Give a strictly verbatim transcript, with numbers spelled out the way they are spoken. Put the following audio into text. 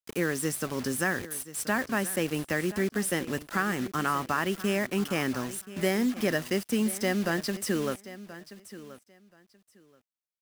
Irresistible desserts. Start by saving thirty-three percent with Prime on all body care and candles. Then get a fifteen stem bunch of tulips.